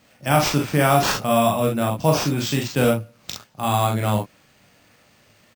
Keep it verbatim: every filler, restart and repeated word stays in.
erste Vers äh, in der Apostelgeschichte, äh, genau,